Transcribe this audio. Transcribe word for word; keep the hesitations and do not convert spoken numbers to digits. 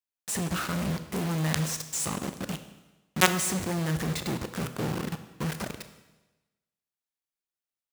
and behind they were massed solidly. There was simply nothing to do but go forward or fight.